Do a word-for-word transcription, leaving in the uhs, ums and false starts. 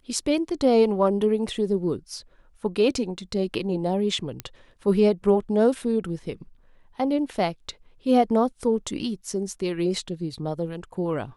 He spent the day in wandering through the woods, forgetting to take any nourishment, for he had brought no food with him, and in fact he had not thought to eat since the arrest of his mother and Cora.